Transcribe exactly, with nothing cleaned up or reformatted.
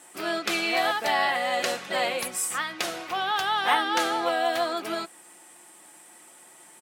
will be a better place, and the world, and the world will